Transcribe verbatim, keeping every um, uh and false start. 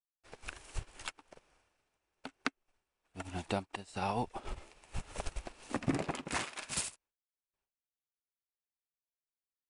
I'm gonna dump this out.